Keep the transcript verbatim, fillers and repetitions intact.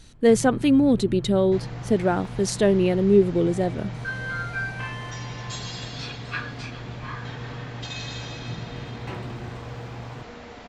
"There's something more to be told," said Ralph, as stony and immovable as ever.